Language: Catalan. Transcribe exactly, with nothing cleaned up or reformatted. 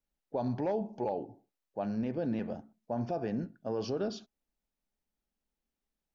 Quan plou, plou; quan neva, neva; quan fa vent, aleshores